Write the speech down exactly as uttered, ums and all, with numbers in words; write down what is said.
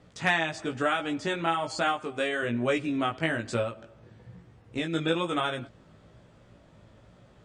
task of driving ten miles south of there and waking my parents up in the middle of the night. And